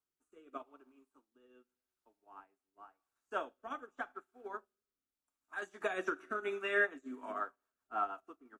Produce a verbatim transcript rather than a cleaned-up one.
say about what it means to live a wise life. So, Proverbs chapter four, as you guys are turning there, as you are uh, flipping your